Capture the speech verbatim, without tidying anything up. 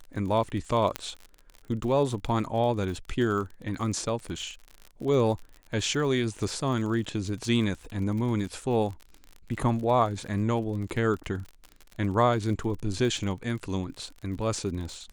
and lofty thoughts, who dwells upon all that is pure and unselfish, will, as surely as the sun reaches its zenith and the moon its full, become wise and noble in character, and rise into a position of influence and blessedness.